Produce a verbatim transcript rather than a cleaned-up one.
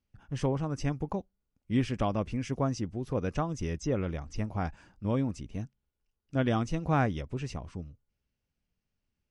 手上的钱不够，于是找到平时关系不错的张姐借了两千块，挪用几天。那两千块也不是小数目。